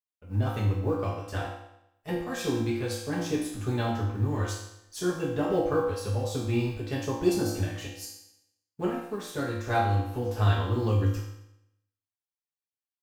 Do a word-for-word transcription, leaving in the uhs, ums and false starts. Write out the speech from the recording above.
but nothing would work all the time, and partially because friendships between entrepreneurs serve the double purpose of also being potential business connections. When I first started traveling full-time a little over three